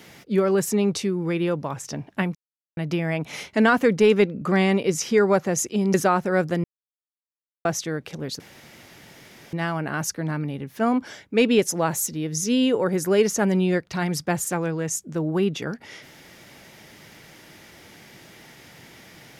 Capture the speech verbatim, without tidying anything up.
You're listening to Radio Boston. I'm Anna Deering, and author David Grann is here with us. In his author of the Buster Killers, now an Oscar-nominated film. Maybe it's Lost City of Z, or his latest on the New York Times bestseller list, The Wager.